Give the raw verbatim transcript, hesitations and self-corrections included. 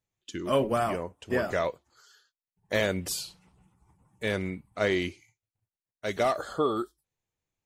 to oh wow you know, to work yeah. out, and and I I got hurt